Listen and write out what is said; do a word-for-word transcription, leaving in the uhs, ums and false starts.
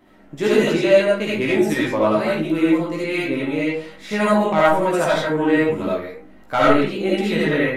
যদি জিআইএলকে gaming series বলা হয়, ইউএফও থেকে গেমিংয়ে সেরকম পারফরম্যান্স আশা করলে ভুল হবে, কারণ এটি এন্ট্রি লেভেলের